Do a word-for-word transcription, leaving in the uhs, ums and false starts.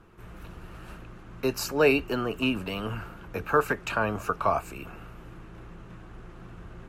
It's late in the evening, a perfect time for coffee.